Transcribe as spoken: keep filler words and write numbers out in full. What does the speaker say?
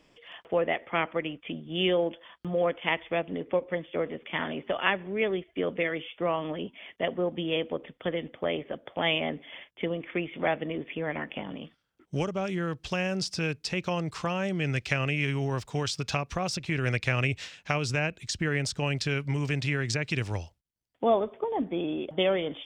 for that property to yield more tax revenue for Prince George's County. So I really feel very strongly that we'll be able to put in place a plan to increase revenues here in our county. What about your plans to take on crime in the county? You were, of course, the top prosecutor in the county. How is that experience going to move into your executive role? Well, it's going to be very